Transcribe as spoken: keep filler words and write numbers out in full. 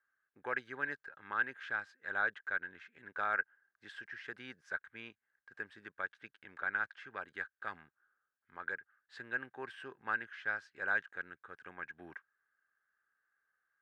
گۄڈٕ یہِ ؤنِتھ مانِک شاہَس علاج کرنہٕ نِش اِنکار زِ سُہ چھُ شدیٖد زخمی تہٕ تٔمۍ سٕنٛدِ بچنٕکۍ اِمکانات چھِ واریاہ کم مگر سِنگھن کوٚر سُہ مانِک شاہَس علاج کرنہٕ خٲطرٕ مجبوٗر